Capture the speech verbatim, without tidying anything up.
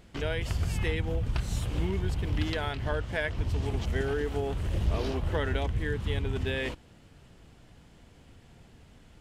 Nice, stable, smooth as can be on hard pack. That's a little variable, a little crowded up here at the end of the day.